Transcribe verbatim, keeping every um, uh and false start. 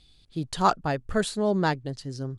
He taught by personal magnetism.